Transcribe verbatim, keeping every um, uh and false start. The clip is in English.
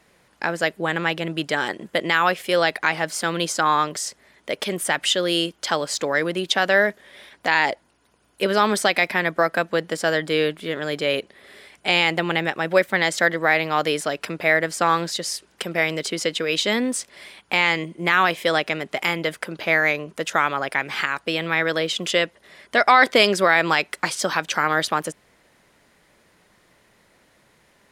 I was like, when am I going to be done? But now I feel like I have so many songs that conceptually tell a story with each other that it was almost like I kind of broke up with this other dude, didn't really date. And then when I met my boyfriend, I started writing all these like comparative songs, just comparing the two situations. And now I feel like I'm at the end of comparing the trauma. Like I'm happy in my relationship. There are things where I'm like, I still have trauma responses.